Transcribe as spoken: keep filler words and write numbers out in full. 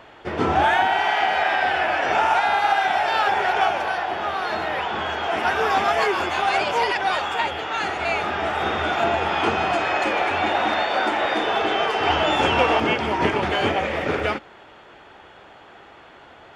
Lo mismo que lo que era.